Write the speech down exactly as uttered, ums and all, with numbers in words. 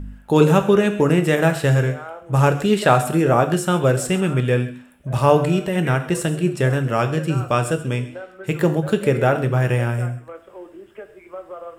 कोल्हापुर ऐं पुणे जहिड़ा शहर भारतीय शास्त्रीय राॻ सां वरिसे में मिलियल भावगीत ऐं नाट्य संगीत जहिड़नि राॻ जी हिफ़ाज़त में हिकु मुख्य किरदार निभाए रहिया आहिनि।